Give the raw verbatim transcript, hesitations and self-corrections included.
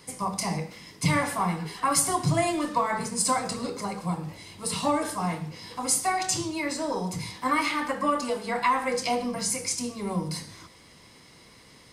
Popped out. Terrifying. I was still playing with Barbies and starting to look like one. It was horrifying. I was thirteen years old and I had the body of your average Edinburgh sixteen-year-old.